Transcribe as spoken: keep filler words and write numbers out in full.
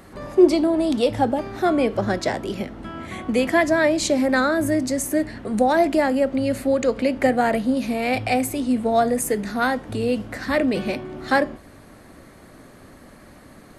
जिन्होंने ये खबर हमें पहुंचा दी है। देखा जाए, शहनाज जिस वॉल के आगे अपनी ये फोटो क्लिक करवा रही हैं, ऐसी ही वॉल सिद्धार्थ के घर में है। हर